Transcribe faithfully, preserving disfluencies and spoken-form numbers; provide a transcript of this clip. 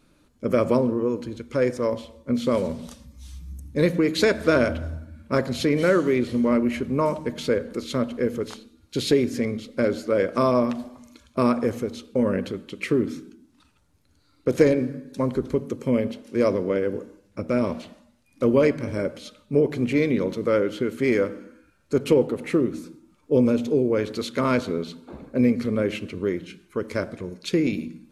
of our vulnerability to pathos, and so on. And if we accept that, I can see no reason why we should not accept that such efforts to see things as they are are efforts oriented to truth. But then one could put the point the other way about, a way perhaps more congenial to those who fear that talk of truth almost always disguises an inclination to reach for a capital T